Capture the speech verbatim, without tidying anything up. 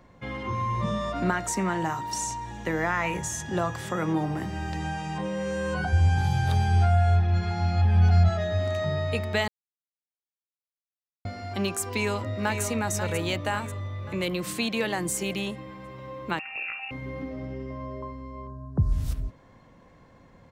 Maxima laughs. Their eyes lock for a moment. Ik ben en ik speel Maxima Sorrelleta in de nieuwe videolandserie